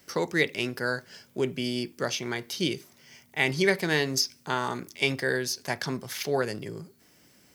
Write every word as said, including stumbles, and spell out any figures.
appropriate anchor would be brushing my teeth. And he recommends um, anchors that come before the new